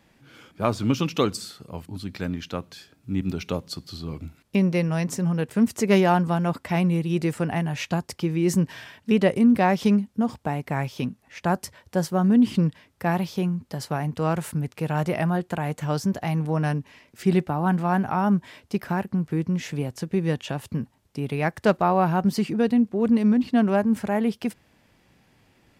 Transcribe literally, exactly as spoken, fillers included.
Ja, sind wir schon stolz auf unsere kleine Stadt, neben der Stadt sozusagen. In den neunzehnhundertfünfziger Jahren war noch keine Rede von einer Stadt gewesen, weder in Garching noch bei Garching. Stadt, das war München, Garching, das war ein Dorf mit gerade einmal dreitausend Einwohnern. Viele Bauern waren arm, die kargen Böden schwer zu bewirtschaften. Die Reaktorbauer haben sich über den Boden im Münchner Norden freilich gefreut.